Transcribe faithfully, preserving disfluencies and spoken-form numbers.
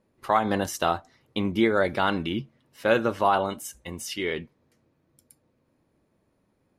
Prime Minister Indira Gandhi, further violence ensued.